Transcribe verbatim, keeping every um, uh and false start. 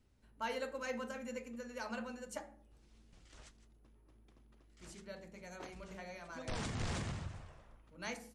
भाई ये लोग को भाई बचा भी देते कितनी जल्दी हमारे बंदे अच्छा किसी प्लेयर देखते क्या था भाई इमोट दिखा गया हमारा नाइस